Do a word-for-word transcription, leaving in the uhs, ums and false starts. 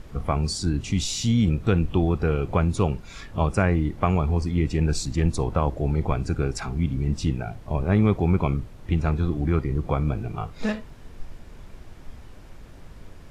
的方式去吸引更多的观众哦，在傍晚或是夜间的时间走到国美馆这个场域里面进来哦。那因为国美馆平常就是五六点就关门了嘛，对。